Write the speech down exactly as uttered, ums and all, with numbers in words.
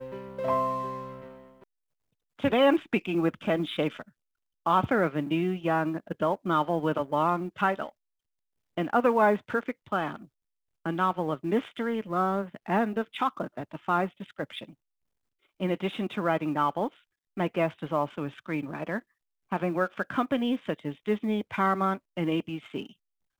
Today I'm speaking with Ken Schaefer, author of a new young adult novel with a long title, An Otherwise Perfect Plan, a novel of mystery, love, and of chocolate that defies description. In addition to writing novels, my guest is also a screenwriter, having worked for companies such as Disney, Paramount, and A B C,